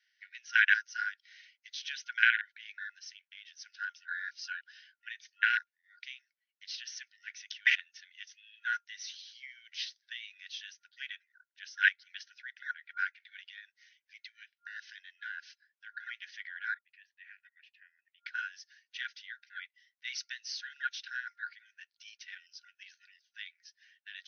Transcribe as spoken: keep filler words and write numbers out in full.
inside outside. It's just a matter of being on the same page, and sometimes they're off. So when it's not working, it's just simple execution. To me, it's not this huge thing. It's just the play didn't work. Just like you missed a three-pointer, go back and do it again. If you do it often enough, they're going to figure it out because they have that much talent. Because, Jeff, to your point, they spend so much time working on the details of these little things that it